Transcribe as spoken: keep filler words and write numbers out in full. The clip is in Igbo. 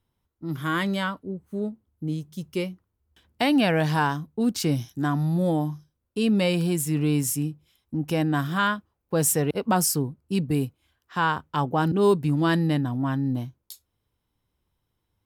nha anya ukwu na ikike. E nyere ha uche na mmụọ ime ihe ziri ezi, nke na ha kwesịrị ịkpaso ibe ha agwa n'obi nwanne na nwanne.